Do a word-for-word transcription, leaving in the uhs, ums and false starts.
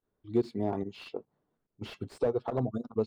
الجسم يعني مش مش بتستهدف حاجة معينة بس.